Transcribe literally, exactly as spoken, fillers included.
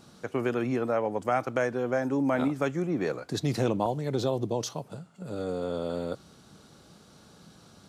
We willen hier en daar wel wat water bij de wijn doen, maar ja. niet wat jullie willen. Het is niet helemaal meer dezelfde boodschap. Hè? Uh...